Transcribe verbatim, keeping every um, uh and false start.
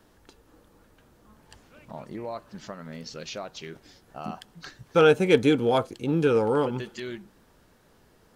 Oh, you walked in front of me, so I shot you. Uh, but I think a dude walked into the room. The dude.